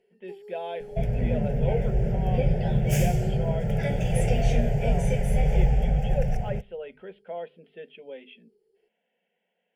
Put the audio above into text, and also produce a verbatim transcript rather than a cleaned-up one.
This guy who we feel has overcome the depth charge. Anti-station exit set. If you just isolate Chris Carson's situation,